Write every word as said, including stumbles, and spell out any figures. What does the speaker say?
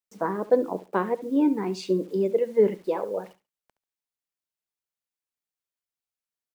Swapen op paad gien nei syn eardere wurkjouwer.